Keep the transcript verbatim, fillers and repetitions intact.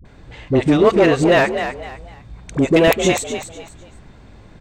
If you look at his neck, you can actually